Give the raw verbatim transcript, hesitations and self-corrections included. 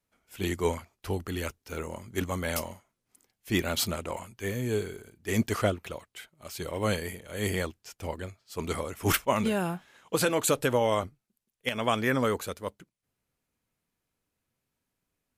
flyg- och tågbiljetter och vill vara med och fira en sån här dag. Det är ju, det är inte självklart. Alltså jag, var, jag är helt tagen, som du hör fortfarande. Ja. Och sen också att det var, en av anledningarna var ju också att det var